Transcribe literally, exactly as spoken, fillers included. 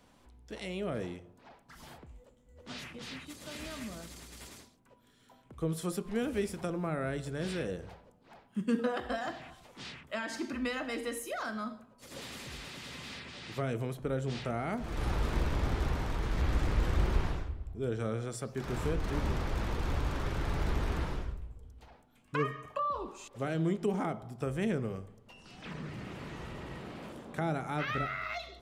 Tenho aí. Acho que existe isso aí, amor. Como se fosse a primeira vez que você tá numa ride, né, Zé? Eu acho que primeira vez desse ano. Vai, vamos esperar juntar. Eu já, já sabia que foi tudo. Vai muito rápido, tá vendo? Cara, abra...